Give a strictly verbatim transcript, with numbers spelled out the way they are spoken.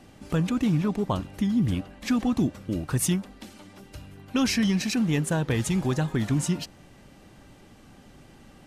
本周电影热播榜第一名，热播度五颗星。乐视影视盛典在北京国家会议中心